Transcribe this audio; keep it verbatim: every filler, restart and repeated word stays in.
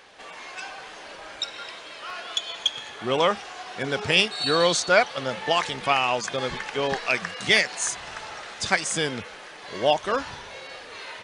Riller in the paint, Euro step, and then blocking foul is going to go against Tyson Walker.